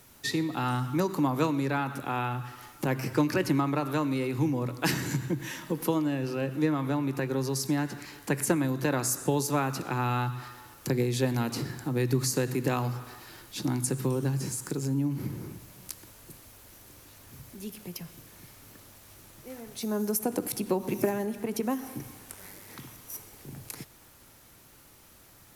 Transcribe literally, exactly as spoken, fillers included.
A Milku mám veľmi rád a tak konkrétne mám rád veľmi jej humor. Úplne, že vie mám veľmi tak rozosmiať. Tak chceme ju teraz pozvať a tak jej ženať, aby jej Duch Svätý dal, čo nám chce povedať skrze ňu. Díky, Peťo. Neviem, či mám dostatok vtipov pripravených pre teba?